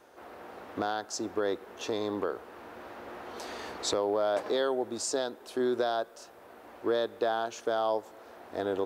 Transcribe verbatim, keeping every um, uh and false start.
maxi brake chamber. So uh, air will be sent through that red dash valve, and it'll